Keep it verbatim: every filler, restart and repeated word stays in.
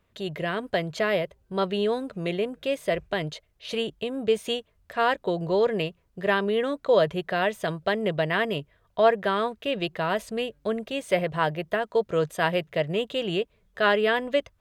कि ग्राम पंचायत मविओंग मिलिम के सरपंच श्री इमबिसी खारकोंगोर ने ग्रामीणों को अधिकार संपन्न बनाने और गाँव के विकास में उनकी सहभागिता को प्रोत्साहित करने के लिए कार्यान्वित